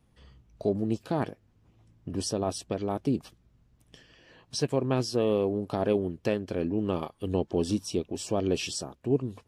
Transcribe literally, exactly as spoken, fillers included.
Comunicare, dusă la superlativ. Se formează un careu înte între Luna în opoziție cu Soarele și Saturn,